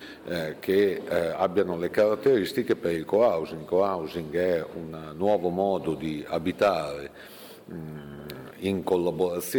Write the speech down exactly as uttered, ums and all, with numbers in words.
eh, che eh, abbiano le caratteristiche per il co-housing. Il co-housing è un nuovo modo di abitare mh, in collaborazione